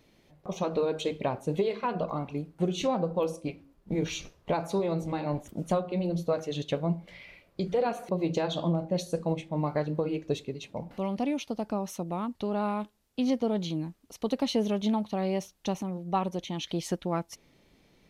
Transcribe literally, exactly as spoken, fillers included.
Poszła do lepszej pracy, wyjechała do Anglii, wróciła do Polski już pracując, mając całkiem inną sytuację życiową. I teraz powiedziała, że ona też chce komuś pomagać, bo jej ktoś kiedyś pomógł. Wolontariusz to taka osoba, która idzie do rodziny, spotyka się z rodziną, która jest czasem w bardzo ciężkiej sytuacji.